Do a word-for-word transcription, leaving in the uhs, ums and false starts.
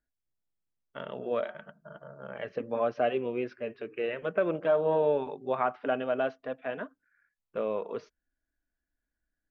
हाँ, वो अ, ऐसे बहुत सारी मूवीज कर चुके हैं, मतलब उनका वो वो हाथ फैलाने वाला स्टेप है ना, तो उस